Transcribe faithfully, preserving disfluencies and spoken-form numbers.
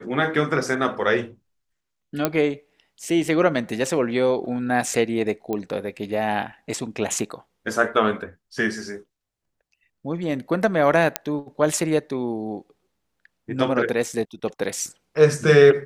una que otra escena por ahí. Ok, sí, seguramente ya se volvió una serie de culto, de que ya es un clásico. Exactamente. Sí, sí, sí. Muy bien, cuéntame ahora tú, ¿cuál sería tu Mi top número tres. tres de tu top tres? Este,